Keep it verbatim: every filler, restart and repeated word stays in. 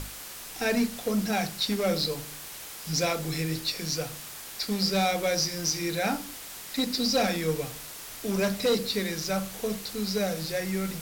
ariko nta kibazo nzaguherekeza tuzabaza inzira ntituzayoba uratekereza ko tuzajyayo